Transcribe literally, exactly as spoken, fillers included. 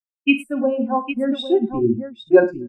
It's the way healthcare should be. Go to